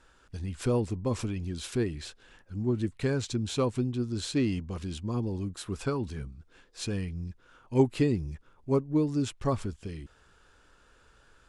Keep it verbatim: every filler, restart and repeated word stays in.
Then he fell to buffeting his face, and would have cast himself into the sea, but his Mamelukes withheld him, saying, O king, what will this profit thee?